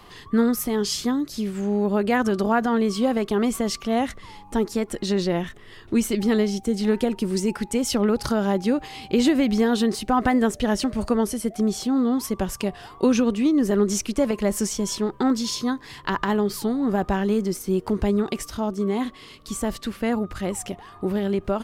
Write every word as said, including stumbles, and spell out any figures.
Non, c'est un chien qui vous regarde droit dans les yeux avec un message clair. T'inquiète, je gère. Oui, c'est bien l'A J T du local que vous écoutez sur l'autre radio. Et je vais bien, je ne suis pas en panne d'inspiration pour commencer cette émission. Non, c'est parce qu'aujourd'hui, nous allons discuter avec l'association Andy Chien à Alençon. On va parler de ces compagnons extraordinaires qui savent tout faire ou presque. Ouvrir les portes,